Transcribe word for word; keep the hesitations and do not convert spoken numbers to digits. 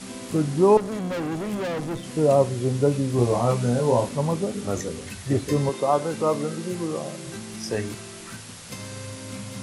तो जो भी नजरी है जिस पे आप जिंदगी गुजार रहे हैं वो आपका मजहब है, जिसके मुताबिक आप जिंदगी गुजार रहे हैं। सही।